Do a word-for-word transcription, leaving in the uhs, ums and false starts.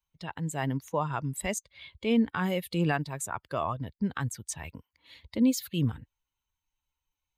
an seinem Vorhaben fest, den AfD-Landtagsabgeordneten anzuzeigen. Dennis Friemann.